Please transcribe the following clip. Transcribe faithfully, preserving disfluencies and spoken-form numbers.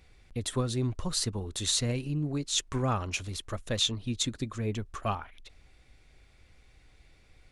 It was impossible to say in which branch of his profession he took the greater pride.